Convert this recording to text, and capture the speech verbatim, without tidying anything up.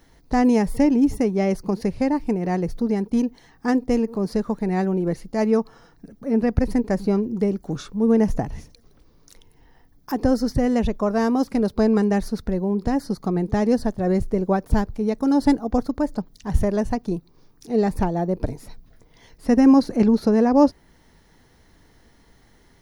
Tania Celis, ella es consejera general estudiantil ante el Consejo General Universitario en representación del C U S H. Muy buenas tardes. A todos ustedes les recordamos que nos pueden mandar sus preguntas, sus comentarios a través del WhatsApp que ya conocen o, por supuesto, hacerlas aquí en la sala de prensa. Cedemos el uso de la voz.